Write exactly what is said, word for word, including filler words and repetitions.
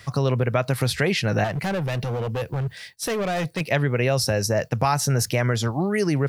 talk a little bit about the frustration of that and kind of vent a little bit when say what I think everybody else says, that the bots and the scammers are really ripping